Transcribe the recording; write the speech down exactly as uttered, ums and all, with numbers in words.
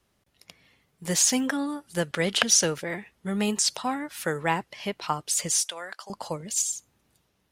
The single "The Bridge Is Over" remains par for rap hip hop's historical course.